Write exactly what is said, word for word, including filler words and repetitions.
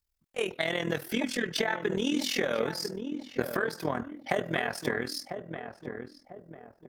And in the future Japanese shows, Japanese shows the first one, Headmasters, Headmasters, Headmasters.